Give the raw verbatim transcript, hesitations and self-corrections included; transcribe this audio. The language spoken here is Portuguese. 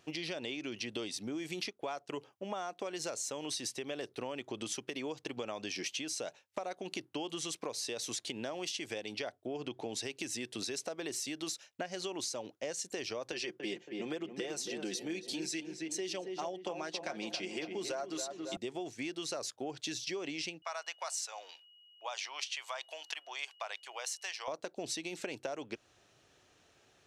de janeiro de dois mil e vinte e quatro, uma atualização no sistema eletrônico do Superior Tribunal de Justiça fará com que todos os processos que não estiverem de acordo com os requisitos estabelecidos na Resolução S T J G P número dez de dois mil e quinze sejam automaticamente recusados e devolvidos às cortes de origem para adequação. O ajuste vai contribuir para que o S T J consiga enfrentar o